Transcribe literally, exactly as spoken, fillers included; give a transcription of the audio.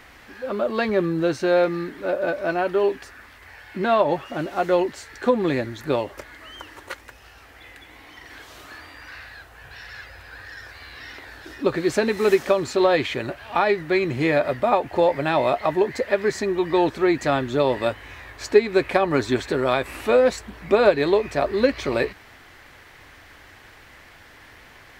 I'm at Lingham. There's um, a, a, an adult, no, an adult Cumlian's gull. Look, if it's any bloody consolation, I've been here about a quarter of an hour. I've looked at every single gull three times over. Steve the camera's just arrived. First bird he looked at, literally.